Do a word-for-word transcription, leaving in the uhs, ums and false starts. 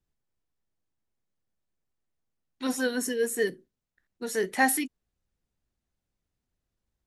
不是不是不是不是，它是